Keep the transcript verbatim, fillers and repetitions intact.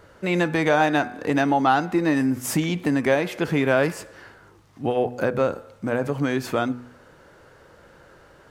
Ihnen begegnen in einem Moment, in einer Zeit, in einer geistlichen Reise, wo eben wir einfach müssen